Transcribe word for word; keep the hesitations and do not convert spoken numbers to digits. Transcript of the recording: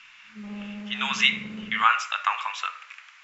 He knows it. He runs a town council.